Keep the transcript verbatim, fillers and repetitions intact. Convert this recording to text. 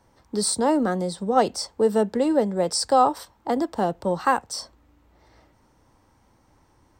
The snowman is white with a blue and red scarf and a purple hat.